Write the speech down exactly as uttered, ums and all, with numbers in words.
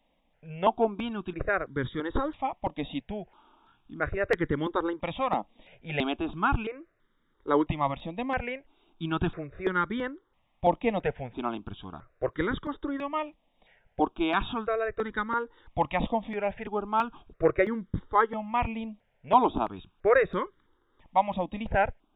no conviene utilizar versiones alfa, porque si tú, imagínate que te montas la impresora y le metes Marlin, la última versión de Marlin, y no te funciona bien, ¿por qué no te funciona la impresora? ¿Porque la has construido mal? ¿Porque has soldado la electrónica mal? ¿Porque has configurado el firmware mal? ¿Porque hay un fallo en Marlin? No lo sabes. Por eso, vamos a utilizar